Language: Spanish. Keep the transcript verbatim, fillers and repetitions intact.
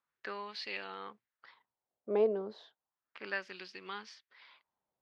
todo sea Menos. que las de los demás.